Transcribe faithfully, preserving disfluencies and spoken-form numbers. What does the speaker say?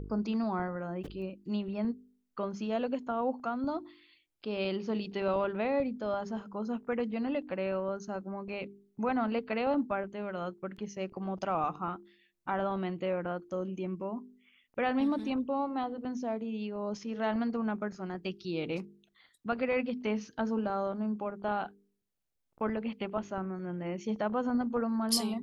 continuar, ¿verdad? Y que ni bien consiga lo que estaba buscando, que él solito iba a volver y todas esas cosas, pero yo no le creo, o sea, como que, bueno, le creo en parte, ¿verdad? Porque sé cómo trabaja arduamente, ¿verdad? Todo el tiempo, pero al mismo Ujú. tiempo me hace pensar y digo, si realmente una persona te quiere, va a querer que estés a su lado, no importa por lo que esté pasando, ¿entendés? Si está pasando por un mal momento, Sí.